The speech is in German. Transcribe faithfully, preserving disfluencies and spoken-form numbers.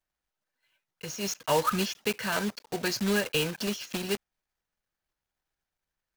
Es ist auch nicht bekannt, ob es nur endlich viele